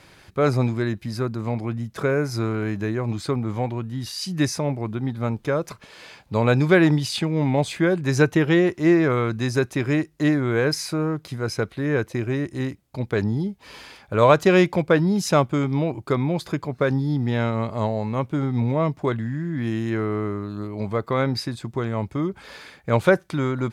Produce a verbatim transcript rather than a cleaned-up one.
Pas un nouvel épisode de vendredi treize, et d'ailleurs nous sommes le vendredi six décembre deux mille vingt-quatre, dans la nouvelle émission mensuelle des Atterré et euh, des Atterré E E S, qui va s'appeler Atterré et compagnie. Alors Atterré et compagnie, c'est un peu mon, comme Monstres et compagnie, mais un, un, un peu moins poilu, et euh, on va quand même essayer de se poiler un peu. Et en fait, le, le